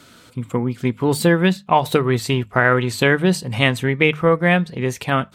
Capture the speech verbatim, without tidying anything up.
Looking for weekly pool service? Also receive priority service, enhanced rebate programs, a discount